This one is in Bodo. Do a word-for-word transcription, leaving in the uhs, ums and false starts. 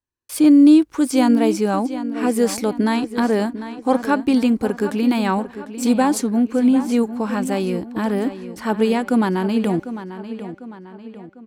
चिननि फुजियान रायजोआव हाजो स्लोदनाय आरो हरखाब बिल्दिंफोर गोग्लैनायाव जिबा सुबुंफोरनि जिउ खहा जायो आरो साब्रैआ गोमानानै दं।